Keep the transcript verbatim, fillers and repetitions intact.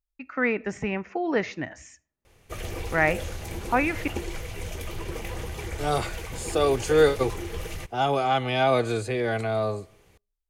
we create the same foolishness, right? How you feel? Oh, so true. I, I mean, I was just here and I was